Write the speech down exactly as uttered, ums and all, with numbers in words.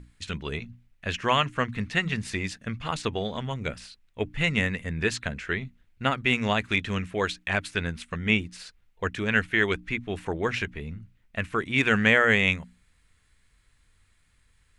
reasonably, as drawn from contingencies impossible among us. Opinion in this country, not being likely to enforce abstinence from meats, or to interfere with people for worshiping, and for either marrying